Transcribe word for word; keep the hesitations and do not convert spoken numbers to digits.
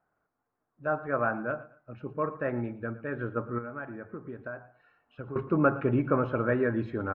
D'altra banda, el suport tècnic d'empreses de programari de propietat s'acostuma a adquirir com a servei addicional.